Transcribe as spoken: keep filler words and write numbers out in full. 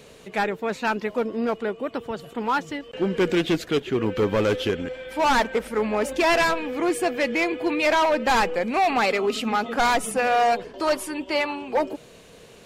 Care au fost și am trecut, mi-a plăcut, au fost frumoase. Cum petreceți Crăciunul pe Valea Cernei? Foarte frumos, chiar am vrut să vedem cum era odată. Nu mai reușim acasă, toți suntem ocupați.